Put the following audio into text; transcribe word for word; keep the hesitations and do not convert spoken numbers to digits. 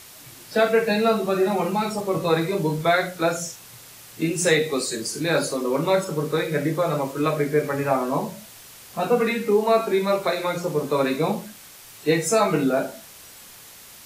Chapter ten ல வந்து பாத்தீங்கன்னா one marks பொறுத்த வரைக்கும் book back plus inside questions இல்லையா? சோ அந்த one marks பொறுத்த வரைக்கும் கண்டிப்பா நம்ம ஃபுல்லா ப்ரிப்பேர் பண்ணி தான் ஆகணும். மத்தபடி two mark three mark five marks பொறுத்த வரைக்கும் எக்ஸாம்பிள்ல